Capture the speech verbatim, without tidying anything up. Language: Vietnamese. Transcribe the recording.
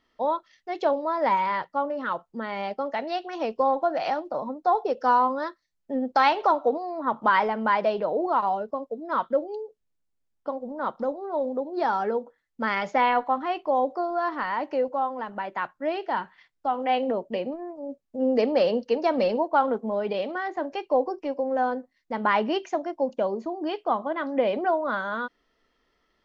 Ủa, nói chung á là con đi học mà con cảm giác mấy thầy cô có vẻ ấn tượng không tốt về con á. Ừ, toán con cũng học bài làm bài đầy đủ rồi, con cũng nộp đúng, con cũng nộp đúng luôn, đúng giờ luôn. Mà sao con thấy cô cứ á hả kêu con làm bài tập riết à. Con đang được điểm điểm miệng, kiểm tra miệng của con được mười điểm á, xong cái cô cứ kêu con lên làm bài riết, xong cái cô trừ xuống riết còn có năm điểm luôn à.